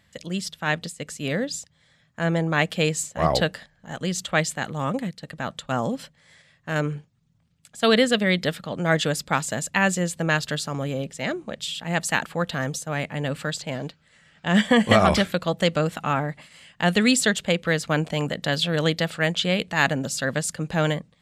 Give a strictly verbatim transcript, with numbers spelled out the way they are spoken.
at least five to six years. Um, in my case, wow. I took at least twice that long. I took about twelve. Um, so it is a very difficult and arduous process, as is the Master Sommelier exam, which I have sat four times, so I, I know firsthand uh, wow. how difficult they both are. Uh, the research paper is one thing that does really differentiate that and the service component.